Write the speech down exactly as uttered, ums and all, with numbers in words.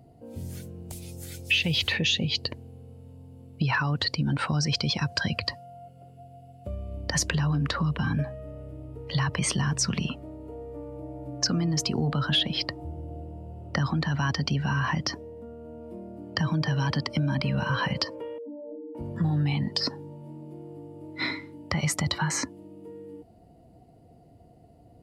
Schicht für Schicht, wie Haut, die man vorsichtig abträgt. Das Blau im Turban, Lapislazuli. Zumindest die obere Schicht. Darunter wartet die Wahrheit. Darunter wartet immer die Wahrheit. Moment. Da ist etwas.